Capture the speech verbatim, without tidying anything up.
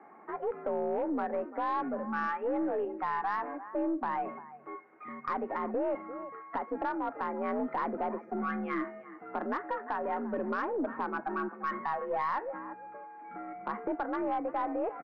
Setelah itu mereka bermain lingkaran simpai. Adik-adik, Kak Citra mau tanya nih ke adik-adik semuanya, pernahkah kalian bermain bersama teman-teman kalian? Pasti pernah ya adik-adik?